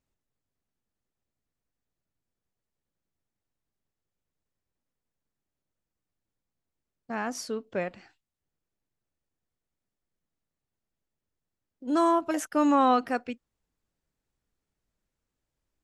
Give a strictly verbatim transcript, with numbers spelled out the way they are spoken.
Ah, súper. No, pues como capi-